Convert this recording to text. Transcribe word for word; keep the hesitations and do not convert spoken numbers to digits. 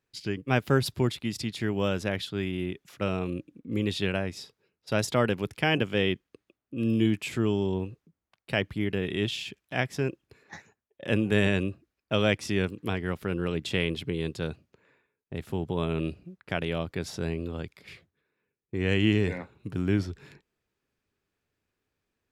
My first Portuguese teacher was actually from Minas Gerais. So I started with kind of a neutral Caipira-ish accent. And then Alexia, my girlfriend, really changed me into a full-blown Carioca saying like, yeah, yeah, yeah. beleza.